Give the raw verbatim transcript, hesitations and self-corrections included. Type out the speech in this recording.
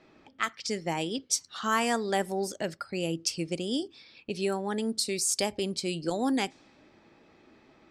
activate higher levels of creativity, if you're wanting to step into your next